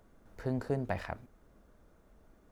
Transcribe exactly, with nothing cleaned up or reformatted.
เพิ่งขึ้นไปครับ